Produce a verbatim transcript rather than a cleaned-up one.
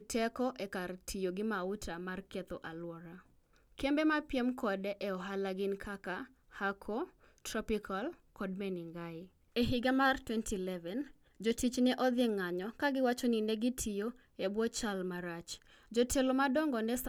teko e kar tiyo gi mauta mar ketho alwora. Kembe ma piem kode e ohala gin kaka Hako, Tropical kod Menengai. E higa mar twenty eleven, jotich ne odhi ng'anyo ka giwacho ni ne gitiyo e bwo chal marach. Jotelo madongo ne